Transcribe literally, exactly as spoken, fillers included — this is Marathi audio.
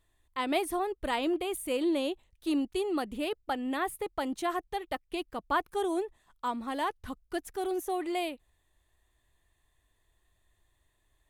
ॲमेझॉन प्राइम डे सेलने किंमतींमध्ये पन्नास ते पंच्याहत्तर टक्के कपात करून आम्हाला थक्कच करून सोडले.